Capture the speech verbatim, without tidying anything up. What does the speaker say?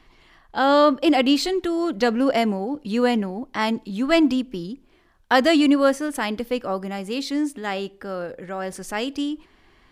Um, in addition to W M O, U N O and U N D P, other universal scientific organizations like uh, Royal Society,